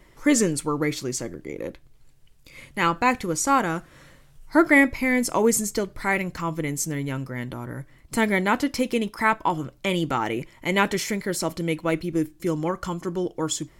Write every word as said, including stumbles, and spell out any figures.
prisons were racially segregated. Now, back to Asada. Her grandparents always instilled pride and confidence in their young granddaughter, telling her not to take any crap off of anybody, and not to shrink herself to make white people feel more comfortable or superior.